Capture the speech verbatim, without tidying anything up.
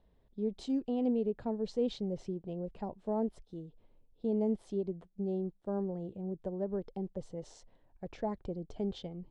Your too animated conversation this evening with Count Vronsky, he enunciated the name firmly and with deliberate emphasis, attracted attention.